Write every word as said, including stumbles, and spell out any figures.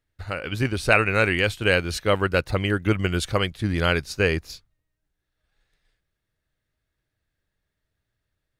it was either Saturday night or yesterday, I discovered that Tamir Goodman is coming to the United States.